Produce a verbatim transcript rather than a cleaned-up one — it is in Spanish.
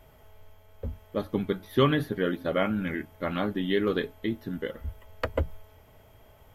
Las competiciones se realizarán en el canal de hielo de Altenberg.